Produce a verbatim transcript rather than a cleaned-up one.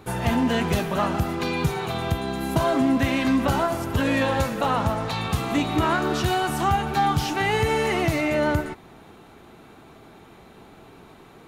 Ende gebracht von dem, was früher war, wiegt manches heute noch schwer.